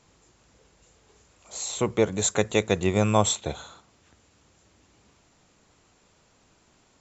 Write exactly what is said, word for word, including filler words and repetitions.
супер дискотека девяностых